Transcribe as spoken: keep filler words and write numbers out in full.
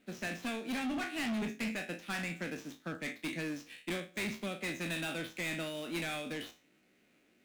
said. So, you know, on the one hand, you would think that the timing for this is perfect because, you know, Facebook is in another scandal. You know, there's